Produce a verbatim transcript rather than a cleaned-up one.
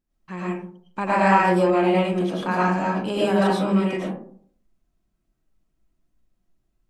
para llevar el alimento a su casa y ayudar a su mamita.